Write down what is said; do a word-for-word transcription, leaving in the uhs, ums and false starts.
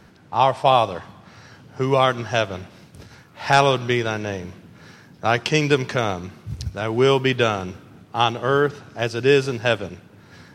Our Father, who art in heaven, hallowed be thy name. Thy kingdom come, thy will be done, on earth as it is in heaven.